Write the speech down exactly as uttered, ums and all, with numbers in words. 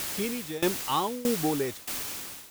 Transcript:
એની જેમ આઉં બોલે છે.